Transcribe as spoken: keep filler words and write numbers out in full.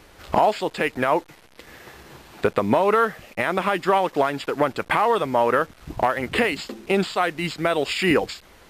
Also take note that the motor and the hydraulic lines that run to power the motor are encased inside these metal shields.